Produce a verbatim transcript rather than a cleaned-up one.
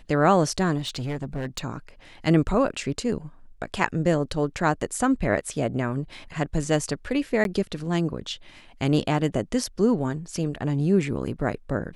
They were all astonished to hear the bird talk, and in poetry too. But Cap'n Bill told Trot that some parrots he had known had possessed a pretty fair gift of language, and he added that this blue one seemed an unusually bright bird.